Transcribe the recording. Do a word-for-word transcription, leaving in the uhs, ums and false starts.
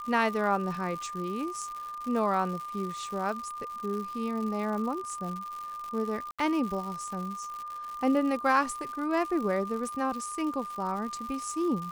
neither on the high trees, nor on the few shrubs that grew here and there amongst them, were there any blossoms, and in the grass that grew everywhere there was not a single flower to be seen.